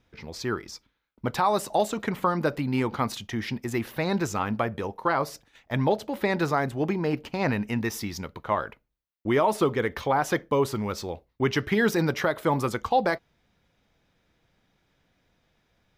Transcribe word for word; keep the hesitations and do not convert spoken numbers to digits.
original series. Matalas also confirmed that the Neo Constitution is a fan design by Bill Krause, and multiple fan designs will be made canon in this season of Picard. We also get a classic bosun whistle, which appears in the Trek films as a callback